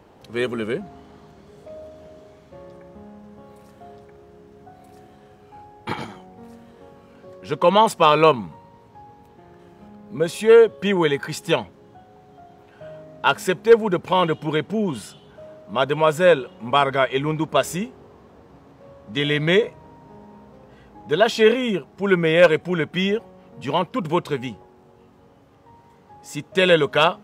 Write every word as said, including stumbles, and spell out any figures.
Veuillez vous lever. Je commence par l'homme. Monsieur Piwele Christian, acceptez-vous de prendre pour épouse Mademoiselle Mbarga Elundu Passy, de l'aimer, de la chérir pour le meilleur et pour le pire durant toute votre vie? Si tel est le cas,